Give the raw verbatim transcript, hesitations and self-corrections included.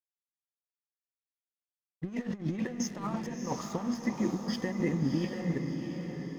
Weder die Lebensdaten noch sonstige Umstände im Leben